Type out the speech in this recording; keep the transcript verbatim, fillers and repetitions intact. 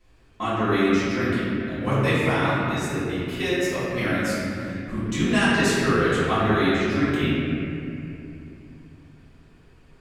underage drinking. And what they found is that the kids of parents who do not discourage underage drinking